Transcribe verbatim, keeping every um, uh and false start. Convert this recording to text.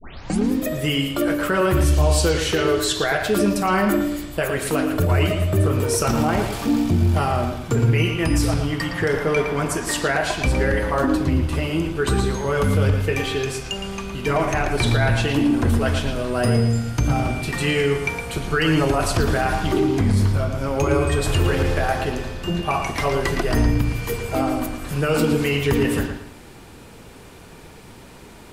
The acrylics also show scratches in time that reflect white from the sunlight. Um, the maintenance on the U V acrylic, once it's scratched, is very hard to maintain versus your oil finishes. You don't have the scratching and the reflection of the light. Um, to do, to bring the luster back, you can use um, the oil just to bring it back and pop the colors again. Um, and those are the major different